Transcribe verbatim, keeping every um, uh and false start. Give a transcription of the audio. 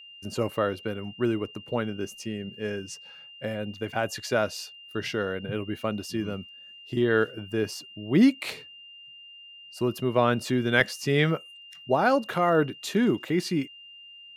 so far has been, and really what the point of this team is. And they've had success for sure, and it'll be fun to see them here this week. So let's move on to the next team. Wild card two. Casey,